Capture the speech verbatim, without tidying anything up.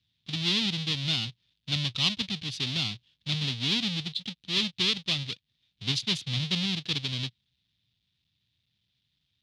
இப்படியே இருந்தோம்னா நம்ம காம்படிட்டர்ஸ் எல்லாம் நம்மளை ஏறி மிதிச்சுட்டு போயிட்டே இருப்பாங்க. பிசினஸ் மந்தமே இருக்கிறது நினைச்சு